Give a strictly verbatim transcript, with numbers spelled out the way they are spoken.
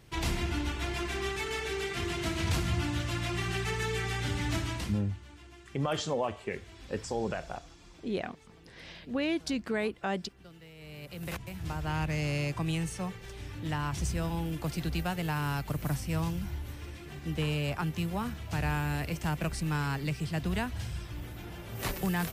Mm. Emotional I Q. It's all about that. Yeah. Where do great ideas... Donde en breve va a dar eh, comienzo la sesión constitutiva de la Corporación de Antigua para esta próxima legislatura. Una